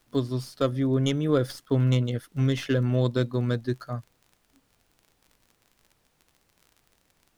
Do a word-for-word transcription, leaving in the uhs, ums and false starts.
pozostawiło niemiłe wspomnienie w umyśle młodego medyka.